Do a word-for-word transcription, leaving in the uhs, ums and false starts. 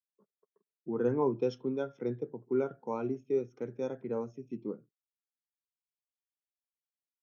Hurrengo hauteskundeak Frente Popular koalizio ezkertiarrak irabazi zituen.